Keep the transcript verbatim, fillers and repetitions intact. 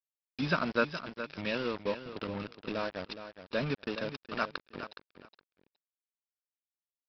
Dieser Ansatz wird für mehrere Wochen oder Monate gelagert, dann gefiltert und abgefüllt.